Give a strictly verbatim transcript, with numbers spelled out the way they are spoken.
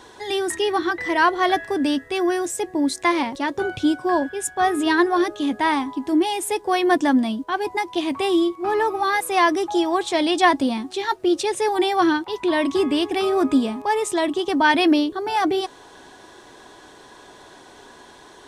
ली उसकी वहाँ खराब हालत को देखते हुए उससे पूछता है, क्या तुम ठीक हो? इस पर जियान वहाँ कहता है कि तुम्हें इससे कोई मतलब नहीं। अब इतना कहते ही वो लोग वहाँ से आगे की ओर चले जाते हैं, जहाँ पीछे से उन्हें वहाँ एक लड़की देख रही होती है, पर इस लड़की के बारे में हमें अभी